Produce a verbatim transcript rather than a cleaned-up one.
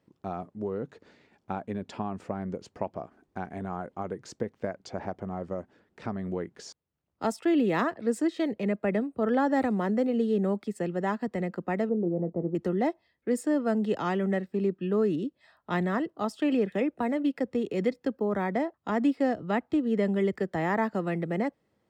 uh, work uh, in a time frame that's proper. Uh, and I, I'd expect that to happen over coming weeks. Australia recession எனப்படும் பொருளாதார மந்தநிலையை நோக்கி செல்வதாக தனக்கு படவில்லை என தெரிவித்துள்ள ரிசர்வ் வங்கி ஆளுநர் பிலிப் லோயி, ஆனால் ஆஸ்திரேலியர்கள் பணவீக்கத்தை எதிர்த்து போராட அதிக வட்டி வீதங்களுக்கு தயாராக வேண்டும் என